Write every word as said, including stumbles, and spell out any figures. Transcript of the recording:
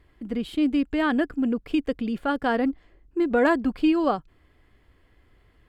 द्रिश्शें दी भ्यानक मनुक्खी तकलीफा कारण में बड़ा दुखी होआ।